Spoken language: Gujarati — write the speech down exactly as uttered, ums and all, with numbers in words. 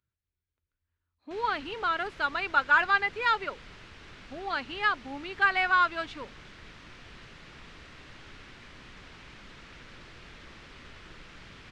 હું અહીં મારો સમય બગાડવા નથી આવ્યો. હું અહીં આ ભૂમિકા લેવા આવ્યો છું.